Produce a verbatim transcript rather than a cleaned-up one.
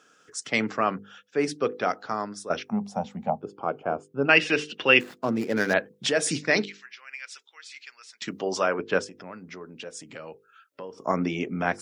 came from facebook.com slash group slash we got this podcast, the nicest place on the internet. Jesse, thank you for joining us. Of course, you can listen to Bullseye with Jesse Thorne and Jordan Jesse Go, both on the Max